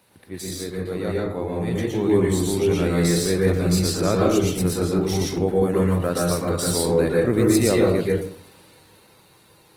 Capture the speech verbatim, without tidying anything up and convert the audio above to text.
Svetého Jakova Mečku i služena je sveta misa zadušnica za dušu pokojnog Rastavka Solde, provincijalker.